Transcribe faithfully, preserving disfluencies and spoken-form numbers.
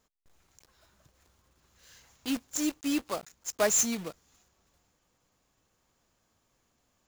идти пипа спасибо